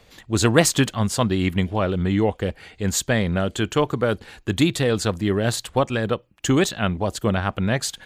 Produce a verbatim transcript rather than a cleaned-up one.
was arrested on Sunday evening while in Mallorca in Spain. Now, to talk about the details of the arrest, what led up to it and what's going to happen next,